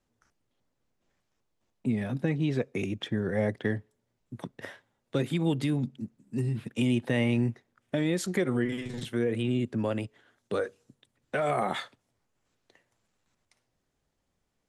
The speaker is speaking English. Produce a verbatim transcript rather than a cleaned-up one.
Yeah, I think he's an A tier actor, but he will do anything. I mean, it's a good reasons for that. He needed the money, but ah,